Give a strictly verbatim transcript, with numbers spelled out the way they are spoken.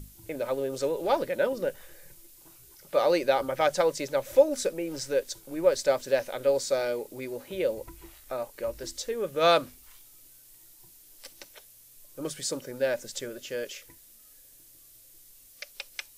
Even though Halloween was a little while ago now, wasn't it? But I'll eat that. My vitality is now full, so it means that we won't starve to death, and also we will heal. Oh god, there's two of them. There must be something there if there's two at the church.